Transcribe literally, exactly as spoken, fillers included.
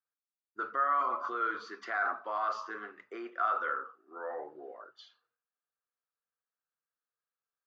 The borough includes the town of Boston and eight other rural wards.